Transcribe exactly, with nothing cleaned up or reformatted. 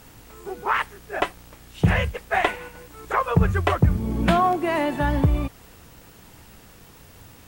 Well, watch yourself. Shake it back. Show me what you're working with. Long as I live.